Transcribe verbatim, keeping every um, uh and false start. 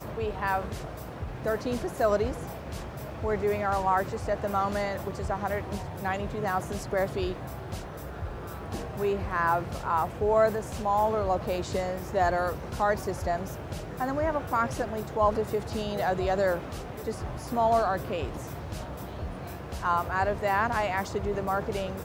We have thirteen facilities. We're doing our largest at the moment, which is one hundred ninety-two thousand square feet. We have uh, four of the smaller locations that are card systems, and then we have approximately twelve to fifteen of the other just smaller arcades. Um, out of that, I actually do the marketing